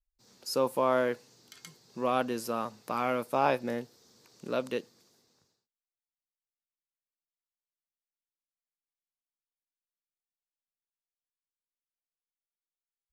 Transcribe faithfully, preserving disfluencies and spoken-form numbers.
So far, rod is uh, five out of five, man. Loved it.